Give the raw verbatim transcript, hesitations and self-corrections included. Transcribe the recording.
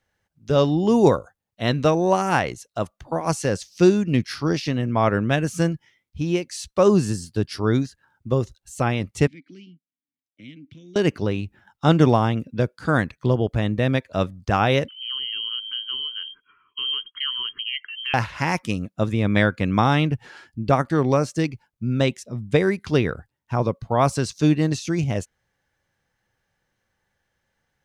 The lure and the lies of processed food, nutrition, and modern medicine, he exposes the truth, both scientifically and politically, underlying the current global pandemic of diet, a hacking of the American mind. Doctor Lustig makes very clear how the processed food industry has